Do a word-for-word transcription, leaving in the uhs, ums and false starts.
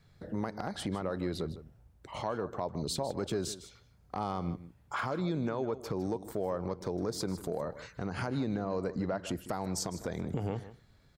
might, actually might argue is a harder problem to solve, which is um, how do you know what to look for and what to listen for, and how do you know that you've actually found something mm-hmm.